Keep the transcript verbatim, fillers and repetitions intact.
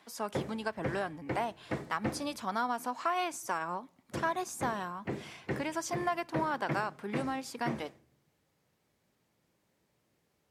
그래서 기분이가 별로였는데 남친이 전화와서 화해했어요. 잘했어요. 그래서 신나게 통화하다가 볼륨할 시간 됐